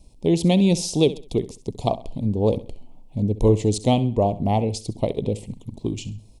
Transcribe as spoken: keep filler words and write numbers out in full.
There's many a slip twixt the cup and the lip, and the poacher's gun brought matters to quite a different conclusion.